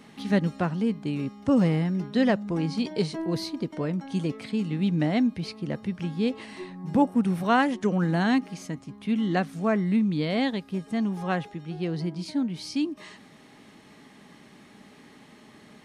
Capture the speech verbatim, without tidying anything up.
qui va nous parler des poèmes, de la poésie et aussi des poèmes qu'il écrit lui-même, puisqu'il a publié beaucoup d'ouvrages, dont l'un qui s'intitule La Voile Lumière et qui est un ouvrage publié aux éditions du Cygne.